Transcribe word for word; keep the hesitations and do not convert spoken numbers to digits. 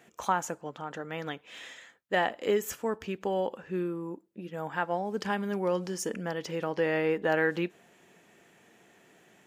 classical Tantra mainly, that is for people who, you know, have all the time in the world to sit and meditate all day, that are deep